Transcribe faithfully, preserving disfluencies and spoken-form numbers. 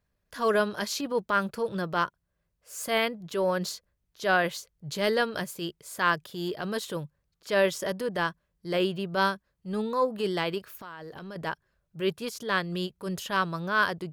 ꯊꯧꯔꯝ ꯑꯁꯤꯕꯨ ꯄꯥꯡꯊꯣꯛꯅꯕ ꯁꯦꯟꯠ ꯖꯣꯟꯁ ꯆꯔꯆ, ꯓꯦꯂꯝ ꯑꯁꯤ ꯁꯥꯈꯤ ꯑꯃꯁꯨꯡ ꯆꯔꯆ ꯑꯗꯨꯗ ꯂꯩꯔꯤꯕ ꯅꯨꯡꯉꯧꯒꯤ ꯂꯥꯏꯔꯤꯛꯐꯥꯜ ꯑꯃꯗ ꯕ꯭ꯔꯤꯇꯤꯁ ꯂꯥꯟꯃꯤ ꯀꯨꯟꯊ꯭ꯔꯥꯃꯉꯥ ꯑꯗꯨꯒꯤ